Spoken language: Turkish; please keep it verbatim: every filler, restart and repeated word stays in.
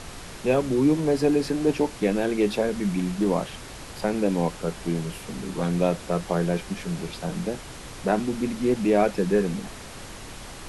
Ya bu uyum meselesinde çok genel geçer bir bilgi var. Sen de muhakkak duymuşsundur. Ben de hatta paylaşmışımdır sen de. Ben bu bilgiye biat ederim ya.